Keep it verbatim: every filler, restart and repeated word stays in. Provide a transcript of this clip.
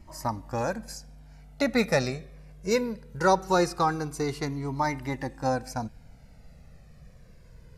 some curves. Typically, in drop wise condensation, you might get a curve some